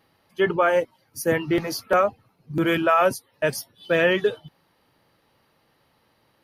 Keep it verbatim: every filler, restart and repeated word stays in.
Defeated by Sandinista guerrillas expelled